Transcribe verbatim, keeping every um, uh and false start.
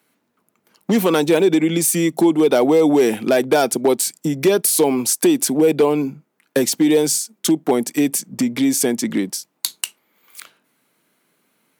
We for Nigeria, no, they really see cold weather well, well like that. But e get some states where don't experience two point eight degrees centigrade.